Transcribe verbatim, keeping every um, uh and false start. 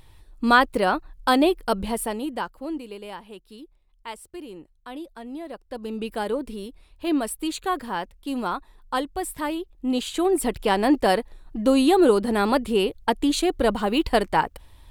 मात्र, अनेक अभ्यासांनी दाखवून दिलेले आहे की ॲस्पिरिन आणि अन्य रक्तबिंबिकारोधी हे मस्तिष्काघात किंवा अल्पस्थायी निःशोण झटक्यानंतर दुय्यम रोधनामध्ये अतिशय प्रभावी ठरतात.